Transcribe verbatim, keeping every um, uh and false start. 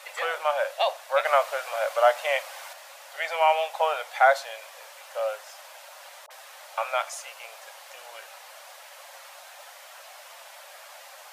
Clears my head. Oh. Working out clears my head, but I can't. The reason why I won't call it a passion is because I'm not seeking to do it